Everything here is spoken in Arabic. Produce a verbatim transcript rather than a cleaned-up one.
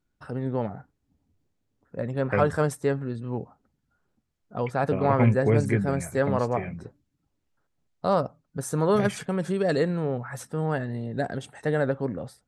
خميس جمعة، يعني كان حوالي حلو. خمس أيام في الأسبوع، أو ساعات ده الجمعة رقم بنزلهاش، كويس بنزل جدا خمس يعني، أيام ورا خمس ايام بعض. ده. اه بس الموضوع ما عرفتش ماشي. أكمل فيه بقى، لأنه حسيت إن هو يعني لأ، مش محتاج أنا ده كله أصلا.